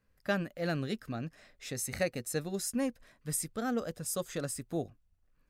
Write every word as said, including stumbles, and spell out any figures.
כאן אלן ריקמן, ששיחק את סוורוס סנייפ, וסיפרה לו את הסוף של הסיפור.